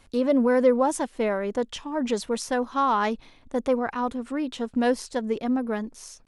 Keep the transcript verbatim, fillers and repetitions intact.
Even where there was a ferry, the charges were so high that they were out of reach of most of the immigrants.